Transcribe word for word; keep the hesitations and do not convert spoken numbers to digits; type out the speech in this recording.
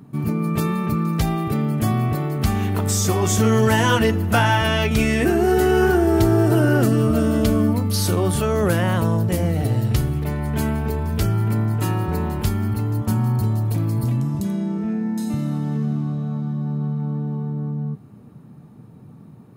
I'm so surrounded by you, I'm so surrounded.